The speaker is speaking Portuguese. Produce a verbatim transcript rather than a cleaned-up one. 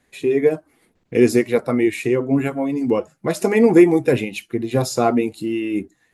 chega, eles veem que já está meio cheio, alguns já vão indo embora. Mas também não vem muita gente, porque eles já sabem que